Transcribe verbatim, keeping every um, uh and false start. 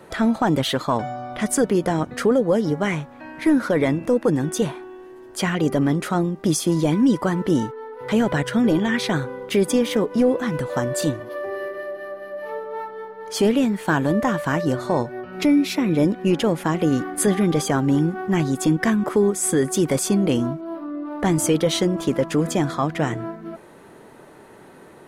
瘫痪的时候，他自闭到除了我以外，任何人都不能见。家里的门窗必须严密关闭，还要把窗帘拉上，只接受幽暗的环境。学练法轮大法以后，真善人宇宙法里滋润着小明那已经干枯死寂的心灵，伴随着身体的逐渐好转。